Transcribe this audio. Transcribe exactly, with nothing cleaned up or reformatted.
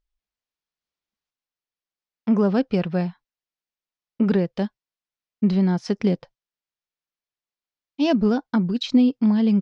Глава первая. Грета. двенадцать лет. Я была обычной маленькой